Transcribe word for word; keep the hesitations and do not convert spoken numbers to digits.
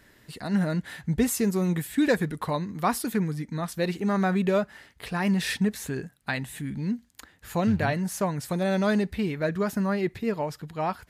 sich anhören, ein bisschen so ein Gefühl dafür bekommen, was du für Musik machst, werde ich immer mal wieder kleine Schnipsel einfügen von mhm. deinen Songs, von deiner neuen E P, weil du hast eine neue E P rausgebracht